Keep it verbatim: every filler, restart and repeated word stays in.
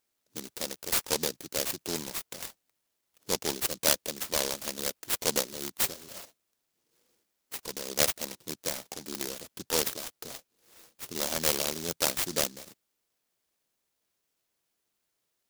Nimittäin, että Skoben pitäisi tunnustaa. Lopullisen päättämisvallan hän jätti Skobelle itselleen. Skobe ei vastannut mitään, kun Vili odotti poislähtöä, sillä hänellä oli jotain sydämellä.